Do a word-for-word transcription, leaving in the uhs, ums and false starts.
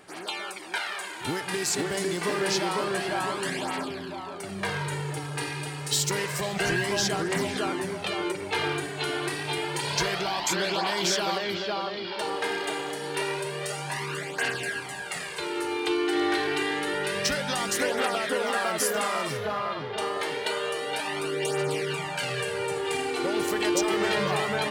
With this Benny version, straight from creation, dreadlocks revelation. Dreadlocks revelation. Don't forget to remember.